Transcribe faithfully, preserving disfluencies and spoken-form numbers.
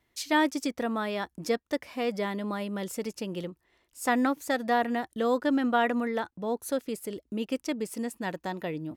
യഷ്രാജ് ചിത്രമായ ജബ് തക് ഹേ ജാനുമായി മത്സരിച്ചെങ്കിലും son of സർദാറിന് ലോകമെമ്പാടുമുള്ള box ഓഫീസിൽ മികച്ച ബിസിനസ് നടത്താൻ കഴിഞ്ഞു.